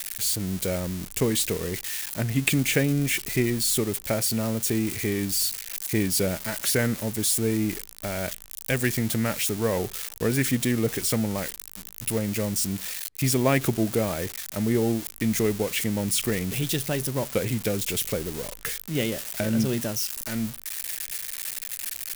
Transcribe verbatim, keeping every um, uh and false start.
and um, Toy Story, and he can change his sort of personality, his his uh, accent, obviously, uh, everything to match the role. Whereas if you do look at someone like Dwayne Johnson, he's a likeable guy, and we all enjoy watching him on screen. He just plays The Rock. But he does just play The Rock. Yeah, yeah, and, that's all he does. And